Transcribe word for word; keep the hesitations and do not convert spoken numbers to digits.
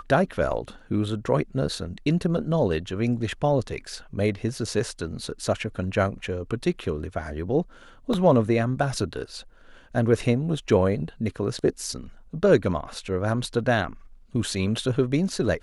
Dykveld, whose adroitness and intimate knowledge of English politics made his assistance at such a conjuncture particularly valuable, was one of the ambassadors, and with him was joined Nicholas Witsen, the burgomaster of Amsterdam, who seems to have been selected